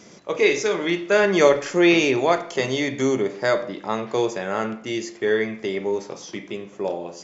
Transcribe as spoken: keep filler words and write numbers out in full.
Okay, so return your tray. What can you do to help the uncles and aunties clearing tables or sweeping floors?